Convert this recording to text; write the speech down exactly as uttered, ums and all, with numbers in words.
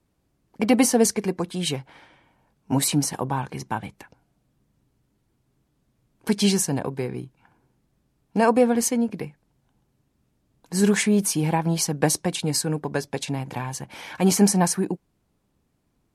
Kdyby se vyskytly potíže, musím se obálky zbavit. Potíže se neobjeví. Neobjevily se nikdy. Vzrušující hra, v níž se bezpečně sunu po bezpečné dráze. Ani jsem se na svůj